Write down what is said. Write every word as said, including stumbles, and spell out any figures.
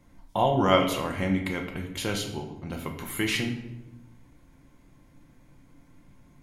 All routes are handicap accessible and have a provision